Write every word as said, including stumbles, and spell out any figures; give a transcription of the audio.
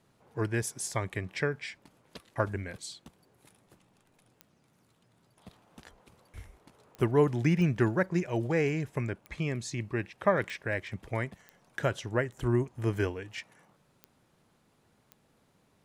for this sunken church. Hard to miss. The road leading directly away from the P M C Bridge car extraction point cuts right through the village.